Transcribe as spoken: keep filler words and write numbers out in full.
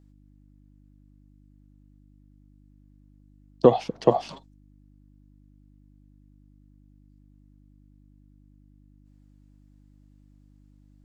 تحفة تحفة.